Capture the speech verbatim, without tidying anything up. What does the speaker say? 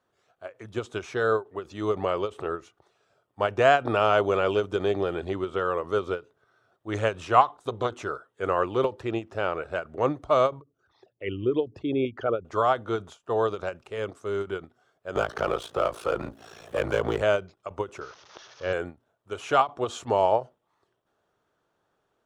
Uh, just to share with you and my listeners, my dad and I, when I lived in England and he was there on a visit, we had Jacques the Butcher in our little teeny town. It had one pub, a little teeny kind of dry goods store that had canned food and, and that kind of stuff. And, and then we had a butcher. And the shop was small.